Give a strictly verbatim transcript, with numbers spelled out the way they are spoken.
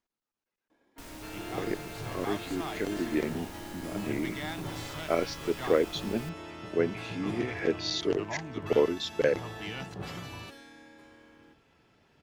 Are you carrying money? Asked the tribesman when he had searched the boy's bag.